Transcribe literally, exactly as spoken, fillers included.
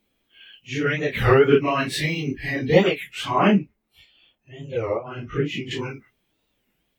during the COVID nineteen pandemic time, and uh, I'm preaching to an